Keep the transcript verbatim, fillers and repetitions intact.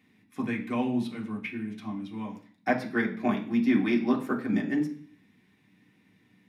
for their goals over a period of time as well. That's a great point. We do. We look for commitments